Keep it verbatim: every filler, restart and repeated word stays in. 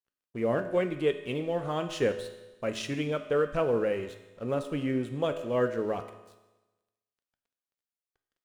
We aren't going to get any more Han ships by shooting up their repeller rays unless we use much larger rockets.